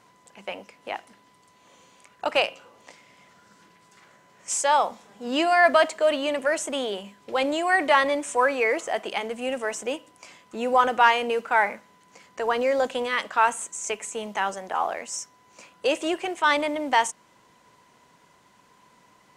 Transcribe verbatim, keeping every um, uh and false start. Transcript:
I think, yeah. Okay, so you are about to go to university. When you are done in four years at the end of university, you want to buy a new car. The one you're looking at costs sixteen thousand dollars. If you can find an investor